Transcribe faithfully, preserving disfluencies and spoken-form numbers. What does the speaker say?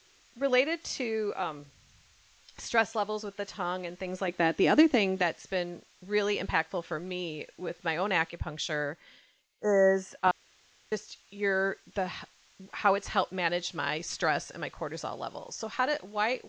related to um, stress levels with the tongue and things like that, the other thing that's been really impactful for me with my own acupuncture is uh, just your the how it's helped manage my stress and my cortisol levels. So how did why